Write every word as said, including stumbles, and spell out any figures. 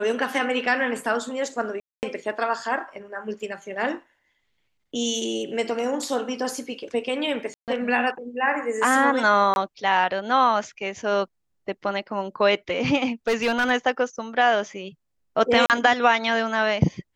probé un café americano en Estados Unidos cuando empecé a trabajar en una multinacional y me tomé un sorbito así pequeño y empecé a temblar, a temblar y desde ese Ah, momento... no, claro, no, es que eso te pone como un cohete. Pues si uno no está acostumbrado, sí. O te eh, manda al baño de una vez.